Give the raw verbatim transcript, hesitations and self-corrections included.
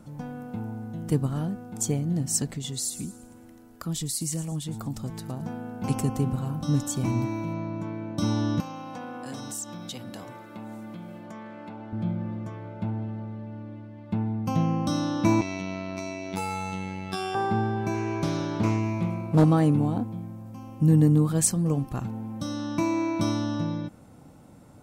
Tes bras tiennent ce que je suis quand je suis allongée contre toi et que tes bras me tiennent. Ernst Jandl. Maman et moi, nous ne nous ressemblons pas.